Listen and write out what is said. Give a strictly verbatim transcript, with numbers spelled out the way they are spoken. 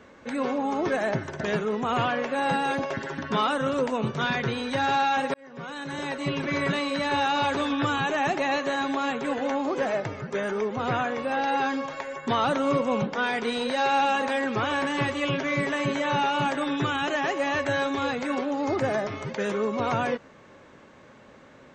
பெருமாள்கள் மருவும் அடியார்கள் மனதில் விளையாடும் மரகத மயூர பெருமாள்கள் மருவும் அடியார்கள் மனதில் விளையாடும் மரகத மயூர பெருமாள்